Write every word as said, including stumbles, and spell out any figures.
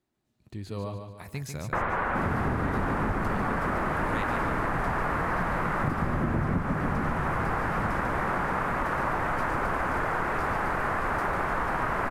Do so well? I think, I think so. so.